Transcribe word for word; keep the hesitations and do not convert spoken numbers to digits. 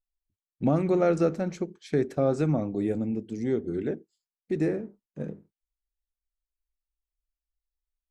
Mangolar zaten çok şey, taze mango yanında duruyor böyle. Bir de e,